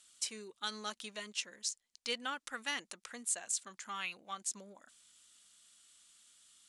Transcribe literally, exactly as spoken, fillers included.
two unlucky ventures did not prevent the princess from trying once more.